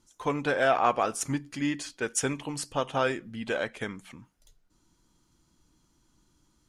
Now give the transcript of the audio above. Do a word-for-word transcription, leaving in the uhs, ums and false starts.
konnte er aber als Mitglied der Zentrumspartei wieder erkämpfen.